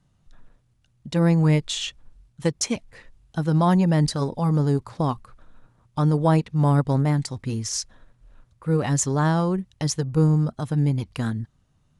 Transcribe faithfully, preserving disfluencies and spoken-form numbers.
during which the tick of the monumental ormolu clock on the white marble mantelpiece grew as loud as the boom of a minute gun.